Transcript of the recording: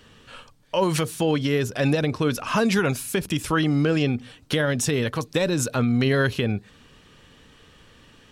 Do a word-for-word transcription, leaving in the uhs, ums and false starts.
Over four years, and that includes one hundred fifty-three million dollars guaranteed. Of course, that is American